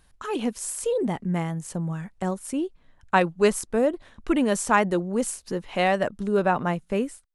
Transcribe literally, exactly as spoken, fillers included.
"I have seen that man somewhere, Elsie," I whispered, putting aside the wisps of hair that blew about my face.